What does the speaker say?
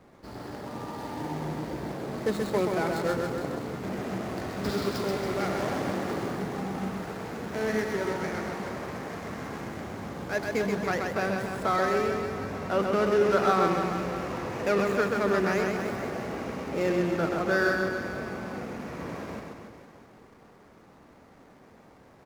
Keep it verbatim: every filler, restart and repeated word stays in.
This is slow faster. This is slow for that one. And here's the other man. I came with my fence, sorry. I was going to do the, um, it was for summer night in the other